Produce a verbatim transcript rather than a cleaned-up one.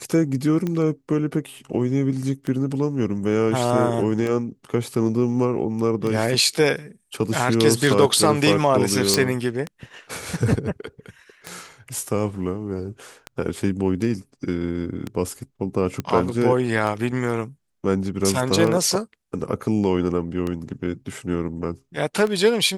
İşte gidiyorum da böyle pek oynayabilecek birini bulamıyorum veya işte Ha, oynayan birkaç tanıdığım var. Onlar da ya işte işte çalışıyor, herkes saatleri bir doksan değil farklı maalesef oluyor. senin gibi. Estağfurullah yani. Her şey boy değil. Ee, basketbol daha çok Abi bence boy ya bilmiyorum. bence biraz Sence daha a- nasıl? hani akıllı oynanan bir oyun gibi düşünüyorum ben. Ya tabii canım, şimdi